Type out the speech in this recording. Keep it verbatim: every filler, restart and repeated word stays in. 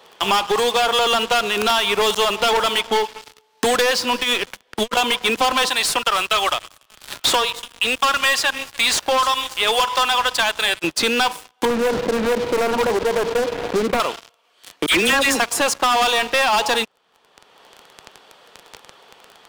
మా గురువు గారులంతా నిన్న ఈరోజు అంతా కూడా మీకు టూ డేస్ నుండి కూడా మీకు ఇన్ఫర్మేషన్ ఇస్తుంటారు అంతా కూడా. సో ఇన్ఫర్మేషన్ తీసుకోవడం ఎవరితోనే కూడా చేతనవుతుంది. చిన్న టూ ఇయర్స్ త్రీ ఇయర్స్ పిల్లలు కూడా ఉద్యోగస్తే వింటారు. విన్నది సక్సెస్ కావాలి అంటే ఆచరించి